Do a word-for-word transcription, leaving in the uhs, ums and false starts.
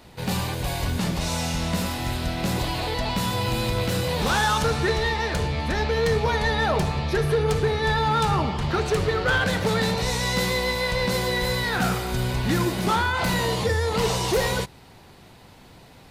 Round the field, very well, just to build, cause you've been running for years. You find you keep